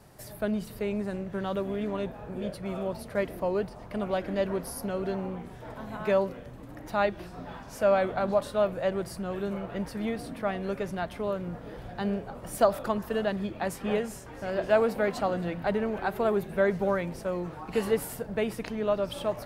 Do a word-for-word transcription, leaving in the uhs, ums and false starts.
Funny things, and Bernardo really wanted me to be more straightforward, kind of like an Edward Snowden uh-huh. girl type. So I, I watched a lot of Edward Snowden interviews to try and look as natural and and self-confident and he, as he is. Uh, that was very challenging. I didn't. I thought I was very boring. So because there's basically a lot of shots